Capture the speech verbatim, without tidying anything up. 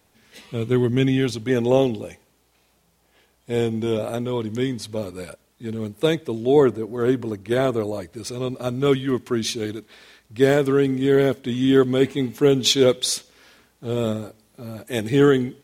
Uh, there were many years of being lonely. And uh, I know what he means by that. You know, and thank the Lord that we're able to gather like this. And I know you appreciate it. Gathering year after year, making friendships, uh, uh, and hearing